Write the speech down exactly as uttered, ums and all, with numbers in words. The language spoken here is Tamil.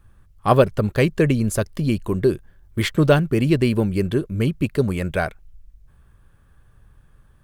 அவர் தம் கைத்தடியின் சக்தியைக் கொண்டு விஷ்ணுதான் பெரிய தெய்வம் என்று மெய்ப்பிக்க முயன்றார்.